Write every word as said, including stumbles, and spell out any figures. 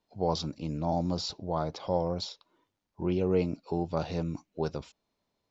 was an enormous white horse rearing over him with a